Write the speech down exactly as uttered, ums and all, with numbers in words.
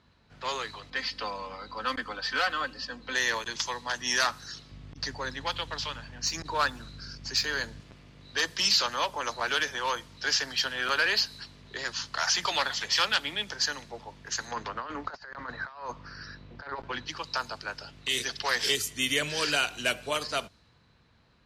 todo el contexto económico de la ciudad, ¿no? El desempleo, la informalidad, que cuarenta y cuatro personas en cinco años se lleven de piso, ¿no? Con los valores de hoy, trece millones de dólares, eh, así como reflexión, a mí me impresiona un poco ese monto, ¿no? Nunca se había manejado en cargos políticos tanta plata. Es, Después es, diríamos, la, la cuarta